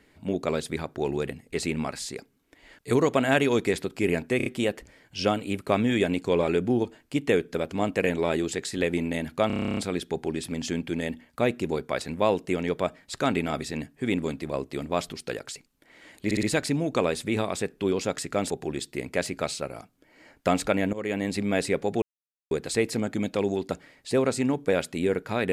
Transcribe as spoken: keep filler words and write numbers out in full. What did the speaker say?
muukalaisvihapuolueiden esiinmarssia. Euroopan äärioikeistot-kirjan tekijät Jean-Yves Camus ja Nicolas Le Bourg kiteyttävät mantereen laajuiseksi levinneen kansallispopulismin syntyneen kaikkivoipaisen valtion, jopa skandinaavisen hyvinvointivaltion vastustajaksi. Lisäksi muukalaisviha asettui osaksi kansanpopulistien käsikassaraa. Tanskan ja Norjan ensimmäisiä populisteja seitsemänkymmentäluvulta seurasi nopeasti Jörg Haider